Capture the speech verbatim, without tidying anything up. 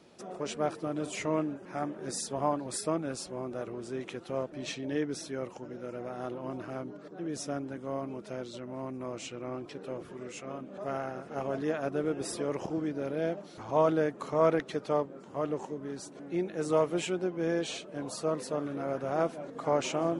خوشبختانه چون هم اصفهان، استان اصفهان در حوزه کتاب پیشینه بسیار خوبی داره و الان هم نویسندگان، مترجمان، ناشران، کتابفروشان و اهالی ادب بسیار خوبی داره، حال کار کتاب حال خوبی است. این اضافه شده بهش امسال سال نود و هفت کاشان